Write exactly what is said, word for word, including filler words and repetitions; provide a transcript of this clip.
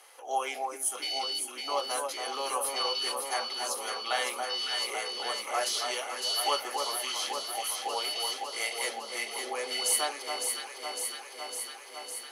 Or in, it's, it, we know that a lot of European countries were relying uh, on Russia for the provision of oil, uh, and uh, when Sanchez